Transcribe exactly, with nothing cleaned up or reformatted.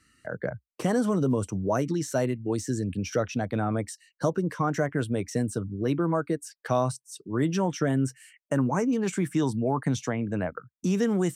Erica. Ken is one of the most widely cited voices in construction economics, helping contractors make sense of labor markets, costs, regional trends, and why the industry feels more constrained than ever. Even with